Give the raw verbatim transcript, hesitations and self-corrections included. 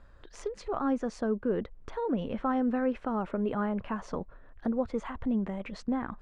Since your eyes are so good, tell me if I am very far from the Iron Castle, and what is happening there just now."